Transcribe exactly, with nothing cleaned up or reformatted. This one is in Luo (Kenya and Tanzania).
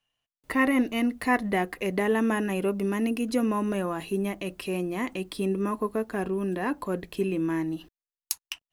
Karen en kar dak e dala mar Nairobi ma nigi joma omewo ahinya e Kenya, e kind moko kaka Runda kod Kilimani.